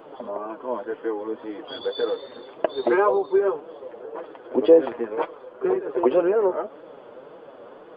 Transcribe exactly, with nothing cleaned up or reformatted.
Ah, ¿cómo hacer boludo si me espera vos, cuidado. ¿Escuchás? ¿Escuchás bien o no?